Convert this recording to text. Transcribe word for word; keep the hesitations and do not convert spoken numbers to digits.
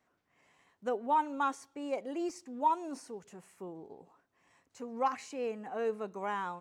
that one must be at least one sort of fool to rush in over ground